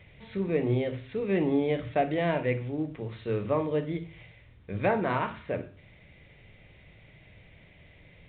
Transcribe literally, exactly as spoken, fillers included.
Souvenir, souvenir, Fabien avec vous pour ce vendredi vingt mars.